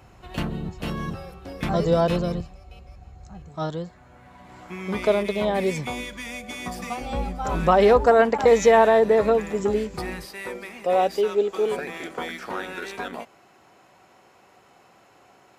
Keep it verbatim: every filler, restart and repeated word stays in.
आ रहे आ रहे आ रहे करंट नहीं आ रही थी भाइयों, करंट कैसे आ रहा है देखो, बिजली कराती बिल्कुल।